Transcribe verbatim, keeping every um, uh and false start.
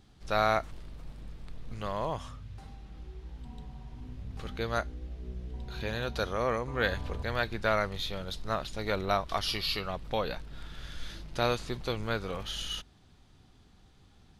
Está... No. ¿Por qué me ha... Género terror, hombre. ¿Por qué me ha quitado la misión? No, está aquí al lado. Ah, sí, sí, una polla. Está a doscientos metros.